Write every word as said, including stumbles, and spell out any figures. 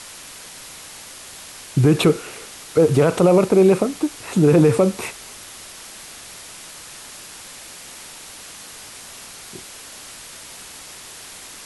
De hecho, eh, ¿llegaste a la parte del elefante? Del elefante.